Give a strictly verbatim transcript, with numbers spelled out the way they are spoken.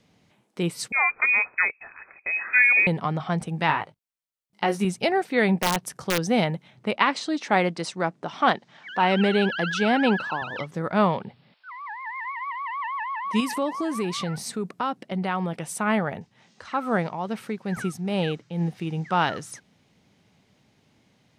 They swoop in on the hunting bat. As these interfering bats close in, they actually try to disrupt the hunt by emitting a jamming call of their own. These vocalizations swoop up and down like a siren, covering all the frequencies made in the feeding buzz.